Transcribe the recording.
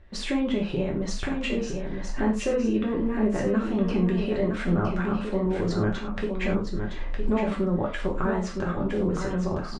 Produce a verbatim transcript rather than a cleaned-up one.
A stranger here, Miss Patches, and so you don't know that nothing can be hidden from our powerful Mortimer, our picture, nor from the watchful eyes of the haunted Wizard of Oz.